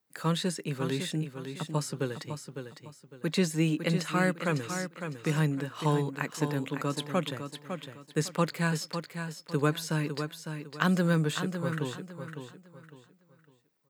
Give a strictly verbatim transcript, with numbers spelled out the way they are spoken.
Conscious evolution, evolution a, possibility, a possibility, which is the which entire, is the premise entire premise behind the whole Accidental Gods project. Gods project. This podcast, this podcast the, website, the website, and the membership and the portal. Membership portal.